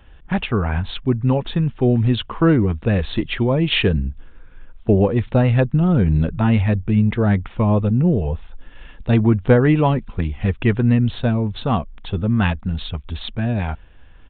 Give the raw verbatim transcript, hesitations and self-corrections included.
Hatteras would not inform his crew of their situation, for if they had known that they had been dragged farther north, they would very likely have given themselves up to the madness of despair.